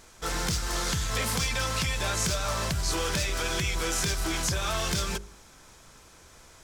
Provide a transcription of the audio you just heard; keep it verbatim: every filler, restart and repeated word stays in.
If we don't kid ourselves, will they believe us if we tell them?